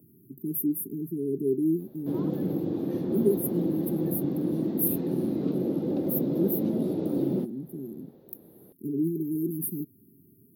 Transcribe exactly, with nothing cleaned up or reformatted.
because she's Angela Dirty, and uh, I guess I'm going to try some dogs, uh, some and, uh, and we had a really nice